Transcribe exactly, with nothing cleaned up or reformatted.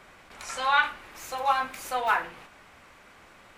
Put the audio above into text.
so on, so on, so on.